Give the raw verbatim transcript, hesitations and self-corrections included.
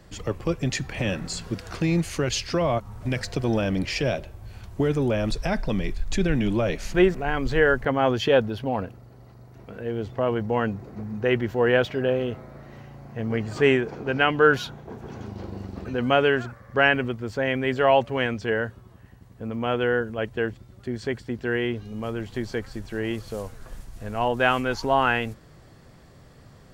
are put into pens with clean, fresh straw next to the lambing shed, where the lambs acclimate to their new life. These lambs here come out of the shed this morning. It was probably born the day before yesterday, and we can see the numbers. Their mother's branded with the same. These are all twins here, and the mother, like there's two sixty-three, the mother's two sixty-three, so, and all down this line.